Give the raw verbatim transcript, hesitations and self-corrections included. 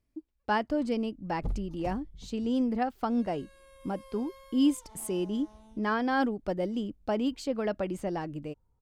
ಪ್ಯಾಥೊಜೆನಿಕ್ bacteria, ಶಿಲೀಂಧ್ರ fungi ಮತ್ತು East ಸೇರಿ ನಾನಾ ರೂಪದಲ್ಲಿ ಪರೀಕ್ಷೆಗೊಳಪಡಿಸಲಾಗಿದೆ.